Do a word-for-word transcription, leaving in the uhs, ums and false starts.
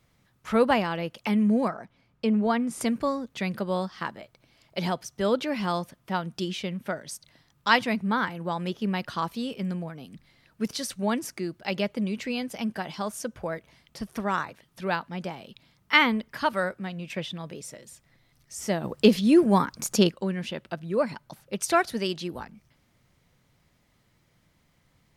probiotic, and more in one simple, drinkable habit. It helps build your health foundation first. I drank mine while making my coffee in the morning. With just one scoop, I get the nutrients and gut health support to thrive throughout my day and cover my nutritional bases. So, if you want to take ownership of your health, it starts with A G one.